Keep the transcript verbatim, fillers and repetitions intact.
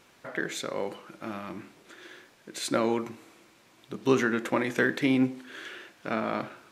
So um, it snowed the blizzard of twenty thirteen. Uh,